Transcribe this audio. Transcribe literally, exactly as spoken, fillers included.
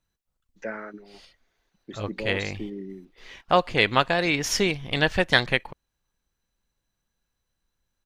Milano, questi Ok. posti. Ok, magari sì, in effetti anche